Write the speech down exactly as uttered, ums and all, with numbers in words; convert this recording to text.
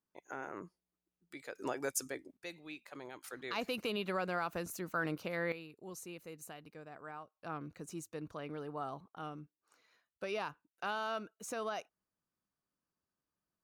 Um, because like that's a big, big week coming up for Duke. I think they need to run their offense through Vernon Carey. We'll see if they decide to go that route. Um, cause he's been playing really well. Um, but yeah. Um, so like,